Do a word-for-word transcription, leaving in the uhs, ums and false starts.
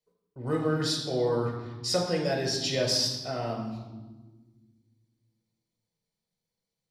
rumors or something that is just um,